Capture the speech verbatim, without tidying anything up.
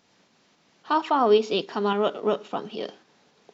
how far away is Kramat Road Road from here